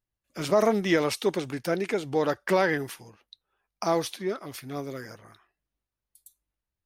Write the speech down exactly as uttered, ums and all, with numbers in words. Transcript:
Es va rendir a les tropes britàniques vora Klagenfurt, Àustria al final de la guerra.